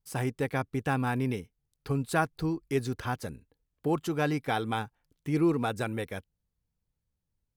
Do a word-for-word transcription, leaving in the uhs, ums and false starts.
साहित्यका पिता मानिने थुन्चाथ्थू एजुथाचन पोर्चुगाली कालमा तिरुरमा जन्मेका।